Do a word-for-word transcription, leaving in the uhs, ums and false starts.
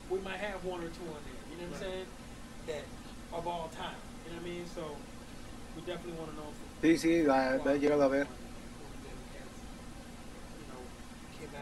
we might have one or two on there. You know what right. I'm saying? That of all time. You know what I mean? So we definitely want to know. Sí, sí, la, la he llegado a ver.